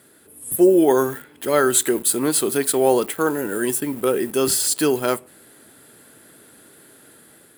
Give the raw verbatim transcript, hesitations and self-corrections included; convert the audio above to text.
four gyroscopes in it, so it takes a while to turn it or anything, but it does still have